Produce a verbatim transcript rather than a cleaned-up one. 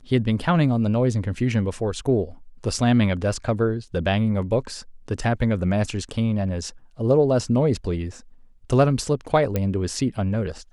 He had been counting on the noise and confusion before school, the slamming of desk covers, the banging of books, the tapping of the master's cane, and his "a little less noise, please," to let him slip quietly into his seat unnoticed.